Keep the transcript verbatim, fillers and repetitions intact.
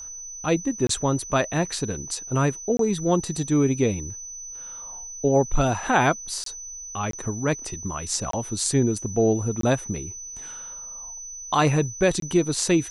I did this once by accident, and I've always wanted to do it again. Or perhaps I corrected myself as soon as the ball had left me. I had better give a safe